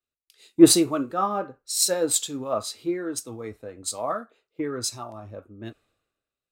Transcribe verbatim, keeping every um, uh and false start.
You see, when God says to us, here is the way things are, here is how I have meant,